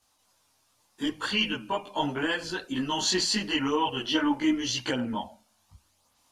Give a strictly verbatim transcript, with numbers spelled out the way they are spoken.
Épris de pop anglaise, ils n'ont cessé dès lors de dialoguer musicalement.